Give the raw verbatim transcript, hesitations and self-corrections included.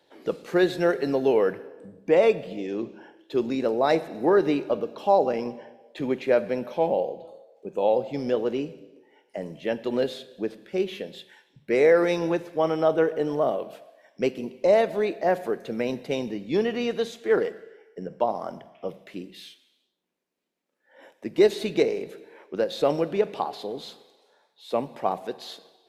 the prisoner in the Lord, beg you to lead a life worthy of the calling to which you have been called, with all humility and gentleness, with patience, bearing with one another in love, making every effort to maintain the unity of the Spirit in the bond of peace. The gifts he gave were that some would be apostles, some prophets,